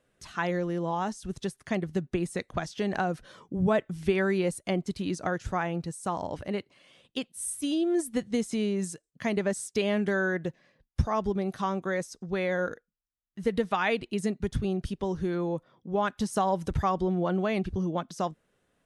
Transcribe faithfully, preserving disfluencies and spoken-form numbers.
entirely lost with just kind of the basic question of what various entities are trying to solve. And it it seems that this is kind of a standard problem in Congress where the divide isn't between people who want to solve the problem one way and people who want to solve